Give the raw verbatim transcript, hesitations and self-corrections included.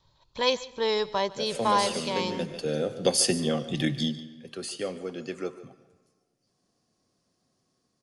Place Blue by D five again. La formation d'animateurs, d'enseignants et de guides est aussi en voie de développement.